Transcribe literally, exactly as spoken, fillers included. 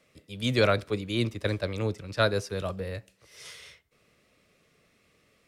i video erano tipo di venti trenta minuti, non c'era adesso le robe.